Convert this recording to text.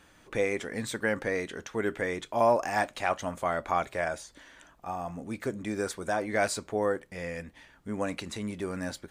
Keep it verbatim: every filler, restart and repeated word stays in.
page, our Instagram page, our Twitter page, all at Couch on Fire Podcast. Um, we couldn't do this without you guys' support, and we want to continue doing this because